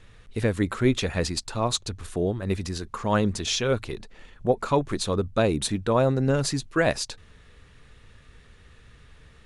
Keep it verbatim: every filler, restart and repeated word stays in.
If every creature has his task to perform, and if it is a crime to shirk it, what culprits are the babes who die on the nurse's breast?